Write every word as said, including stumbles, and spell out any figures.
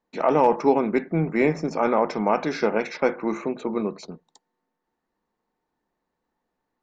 Ich alle Autoren bitten, wenigstens eine automatische Rechtschreibprüfung zu benutzen.